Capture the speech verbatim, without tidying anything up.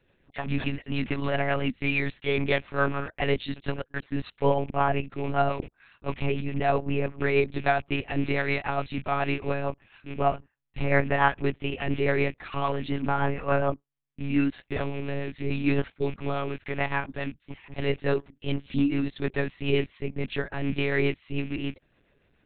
And you can you can literally see your skin get firmer, and it just delivers this full body glow. Okay, you know we have raved about the Undaria Algae Body Oil. Well, pair that with the Undaria Collagen Body Oil. You still live, a youthful glow is going to happen, and it's infused with Osea's signature Undaria seaweed.